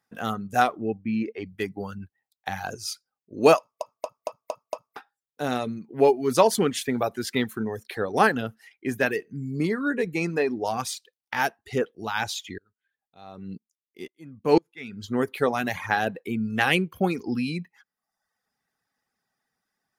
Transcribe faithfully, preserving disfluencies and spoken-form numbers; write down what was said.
Um, that will be a big one as well. Um, what was also interesting about this game for North Carolina is that it mirrored a game they lost at Pitt last year. Um, in both games, North Carolina had a nine-point lead